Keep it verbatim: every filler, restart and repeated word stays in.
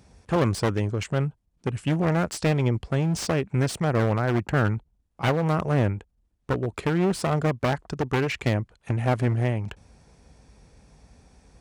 "Tell him," said the Englishman, "that if you are not standing in plain sight in this meadow when I return, I will not land, but will carry Usanga back to the British camp and have him hanged."